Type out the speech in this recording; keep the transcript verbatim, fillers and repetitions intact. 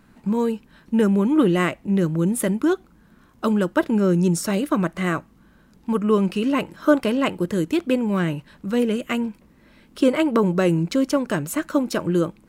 môi, nửa muốn lùi lại, nửa muốn dấn bước. Ông Lộc bất ngờ nhìn xoáy vào mặt Thảo. Một luồng khí lạnh hơn cái lạnh của thời tiết bên ngoài vây lấy anh, khiến anh bồng bềnh trôi trong cảm giác không trọng lượng,